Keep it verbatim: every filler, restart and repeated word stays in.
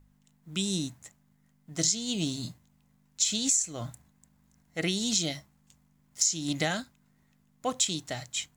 být, dříví, číslo, rýže, třída, počítač.